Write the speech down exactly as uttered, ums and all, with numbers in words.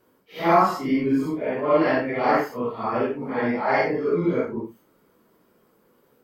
Kerstin besucht ein Online-Vergleichsportal um eine geeignete Unterkunft.